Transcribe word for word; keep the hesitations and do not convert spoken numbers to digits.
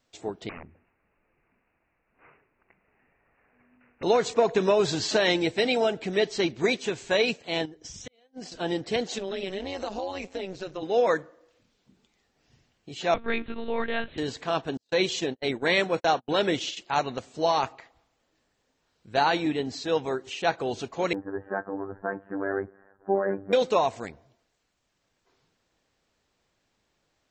fourteen. The Lord spoke to Moses, saying, if anyone commits a breach of faith and sins unintentionally in any of the holy things of the Lord, he shall bring to the Lord as his compensation a ram without blemish out of the flock, valued in silver shekels, according to the shekel of the sanctuary, for a guilt offering.